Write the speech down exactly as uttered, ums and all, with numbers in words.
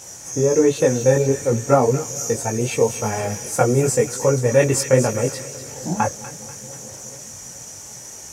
Yellowish and then uh, brown, there's an issue of uh, some insects called the red spider mite. Mm-hmm.